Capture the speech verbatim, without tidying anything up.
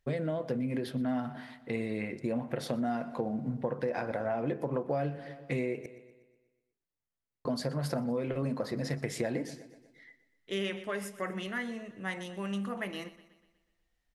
bueno, también eres una, eh, digamos, persona con un porte agradable, por lo cual, eh, con ser nuestra modelo en ocasiones especiales. Eh, pues por mí no hay, no hay ningún inconveniente.